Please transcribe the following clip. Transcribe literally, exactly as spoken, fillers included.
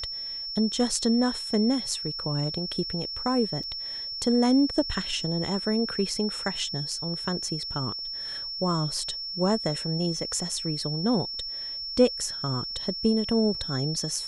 craft, and just enough finesse required in keeping it private to lend the passion and ever-increasing freshness on Fancy's part, whilst, whether from these accessories or not, Dick's heart had been at all times as